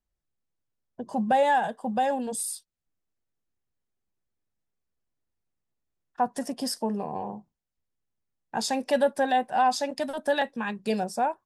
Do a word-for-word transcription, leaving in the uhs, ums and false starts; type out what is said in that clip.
كوباية كوباية ونص. حطيت الكيس كله اه. عشان كده طلعت اه عشان كده طلعت معجنة صح.